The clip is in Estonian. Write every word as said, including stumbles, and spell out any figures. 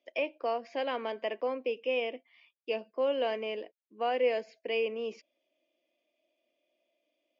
Echo, salamander, kombikeer ja Collonil varjusprei niisk.